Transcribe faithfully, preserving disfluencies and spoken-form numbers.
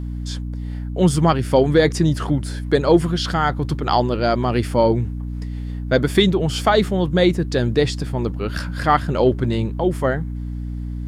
Onze marifoon werkte niet goed. Ik ben overgeschakeld op een andere marifoon. Wij bevinden ons vijfhonderd meter ten westen van de brug. Graag een opening. Over.